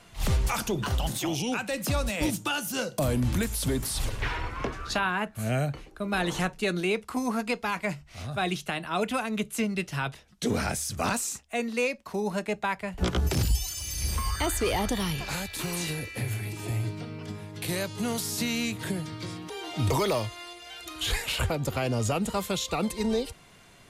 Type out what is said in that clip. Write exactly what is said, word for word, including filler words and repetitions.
Achtung! Attention! Attenzione! Aufpassen! Ein Blitzwitz. Schatz, ja? Guck mal, ich hab dir einen Lebkuchen gebacken, ah. weil ich dein Auto angezündet hab. Du hast was? Ein Lebkuchen gebacken. S W R drei. I told her everything, kept no secret. Brüller, schreibt Rainer. Sandra verstand ihn nicht.